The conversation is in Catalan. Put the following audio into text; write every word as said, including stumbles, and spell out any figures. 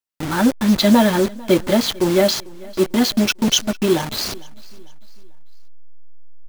L'animal, en general, té tres fulles i tres músculs papil·lars.